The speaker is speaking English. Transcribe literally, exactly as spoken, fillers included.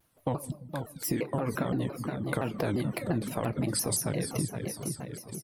of, of the organic, organic and farming societies.